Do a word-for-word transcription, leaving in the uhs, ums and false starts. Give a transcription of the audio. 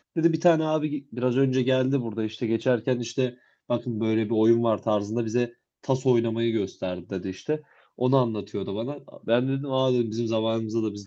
Dedi bir tane abi biraz önce geldi burada işte geçerken işte bakın böyle bir oyun var tarzında bize tas oynamayı gösterdi dedi işte. Onu anlatıyordu bana. Ben dedim aa dedim bizim zamanımızda da biz